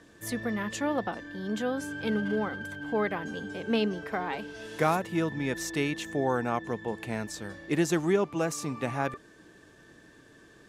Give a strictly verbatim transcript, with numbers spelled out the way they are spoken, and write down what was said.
supernatural about angels, and warmth poured on me. It made me cry. God healed me of stage four inoperable cancer. It is a real blessing to have